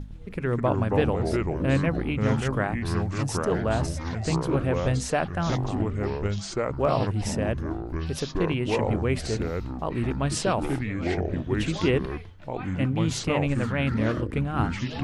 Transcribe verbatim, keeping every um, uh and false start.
I could have bought my victuals, and I never eat no scraps, and still less, things would have been sat down upon. Well, he said, it's a pity it should be wasted, I'll eat it myself. Which he did, and me standing in the rain there looking on.